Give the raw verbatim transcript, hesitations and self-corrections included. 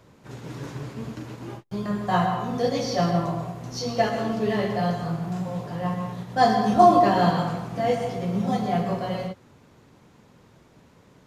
またインドネシアのシンガーソングライターさんの方から、まあ、日本が大好きで日本に憧れ